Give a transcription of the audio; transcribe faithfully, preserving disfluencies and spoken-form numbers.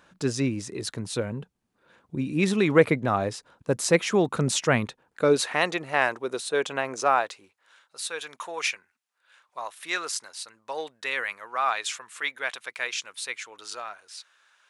disease is concerned, we easily recognize that sexual constraint goes hand in hand with a certain anxiety, a certain caution, while fearlessness and bold daring arise from free gratification of sexual desires.